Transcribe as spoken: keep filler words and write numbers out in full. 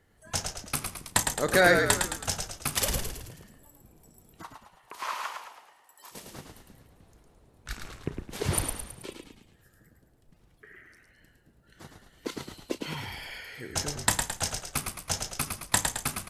Okay. Here we go.